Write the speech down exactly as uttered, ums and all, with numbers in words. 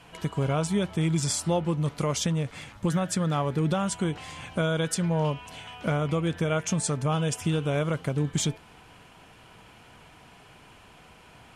koje razvijate ili za slobodno trošenje po znacima navoda. U Danskoj recimo dobijete račun sa dvanaest hiljada evra kada upišete